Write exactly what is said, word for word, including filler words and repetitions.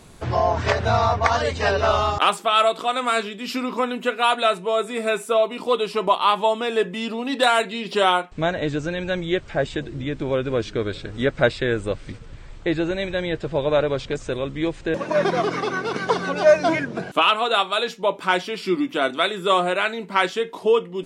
از فرهادخان مجیدی شروع کنیم که قبل از بازی حسابی خودشو با عوامل بیرونی درگیر کرد. من اجازه نمیدم یه پشه دیگه تو وارد باشگاه بشه، یه پشه اضافی. اجازه نمیدم این اتفاقا برای باشگاه استقلال بیفته. فرهاد اولش با پشه شروع کرد ولی ظاهرا این پشه کد بود